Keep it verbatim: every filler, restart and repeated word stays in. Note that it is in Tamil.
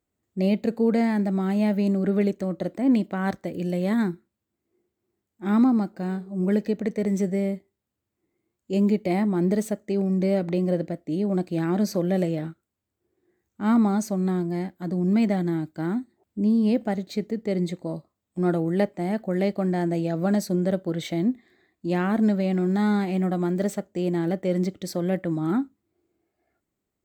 நேற்று கூட அந்த மாயாவியின் உருவெளி தோற்றத்தை நீ பார்த்த இல்லையா? ஆமாம் அக்கா. உங்களுக்கு எப்படி தெரிஞ்சது? என்கிட்ட மந்திர சக்தி உண்டு அப்படிங்கிறத பற்றி உனக்கு யாரும் சொல்லலையா? ஆமாம் சொன்னாங்க. அது உண்மைதானா அக்கா? நீயே பரீட்சித்து தெரிஞ்சுக்கோ. உன்னோட உள்ளத்தை கொள்ளை கொண்ட அந்த யவ்வன சுந்தர புருஷன் யாருன்னு வேணும்னா என்னோட மந்திர சக்தியினால் தெரிஞ்சுக்கிட்டு சொல்லட்டுமா?